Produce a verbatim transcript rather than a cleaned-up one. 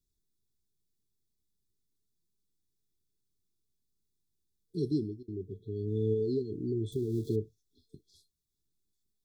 Eh, dimmi, dimmi, perché io non sono molto...